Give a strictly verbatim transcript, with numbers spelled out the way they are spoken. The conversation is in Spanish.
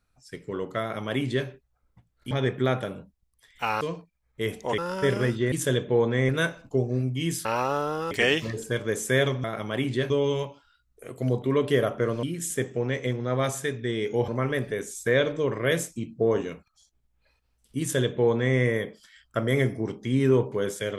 se coloca amarilla y hoja de plátano. Ah. Este, ah. se rellena y se le pone con un guiso. Ah, okay. Puede ser de cerdo, amarilla, todo, como tú lo quieras, pero no. Y se pone en una base de, o normalmente, cerdo, res y pollo. Y se le pone también encurtido, puede ser